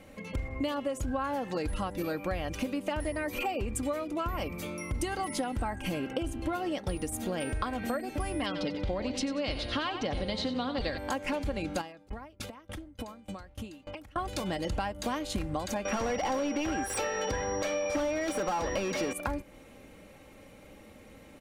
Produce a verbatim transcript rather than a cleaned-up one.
Now this wildly popular brand can be found in arcades worldwide. Doodle Jump Arcade is brilliantly displayed on a vertically mounted forty-two inch high-definition monitor, accompanied by a bright vacuum-formed marquee and complemented by flashing multicolored L E Ds. Players of all ages are